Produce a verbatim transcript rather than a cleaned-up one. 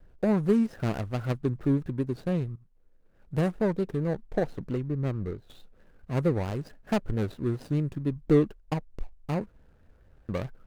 All these, however, have been proved to be the same. Therefore they cannot possibly be members. Otherwise, happiness will seem to be built up out.